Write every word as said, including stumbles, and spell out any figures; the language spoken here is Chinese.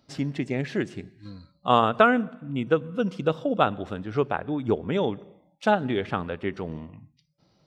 心这件事情。嗯啊、呃，当然你的问题的后半部分就是说百度有没有战略上的这种